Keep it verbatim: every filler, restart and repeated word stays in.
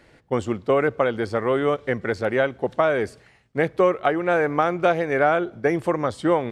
Consultores para el Desarrollo Empresarial, COPADES. Néstor, hay una demanda general de información